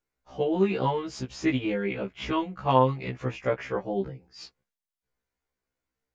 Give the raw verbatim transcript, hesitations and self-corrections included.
wholly owned subsidiary of Cheung Kong Infrastructure Holdings.